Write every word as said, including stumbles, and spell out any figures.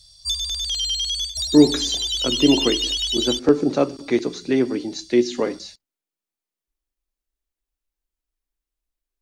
Brooks, a Democrat, was a fervent advocate of slavery and states' rights.